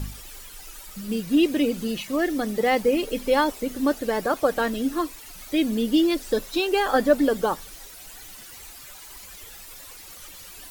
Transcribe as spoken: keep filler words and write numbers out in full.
मिगी बृहदीश्वर मंदरै दे इतिहासिक म्हत्तवै दा पता नेईं हा ते मिगी एह् सच्चें गै अजब लग्गा।